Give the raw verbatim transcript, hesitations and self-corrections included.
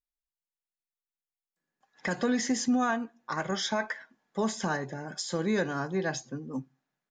Katolizismoan arrosak poza eta zoriona adierazten du.